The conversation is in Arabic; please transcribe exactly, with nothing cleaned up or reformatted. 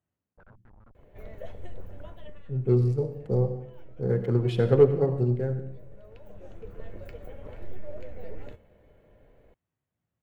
بالظبط اه. آه، كانوا بيشغلوا الأردن جامد.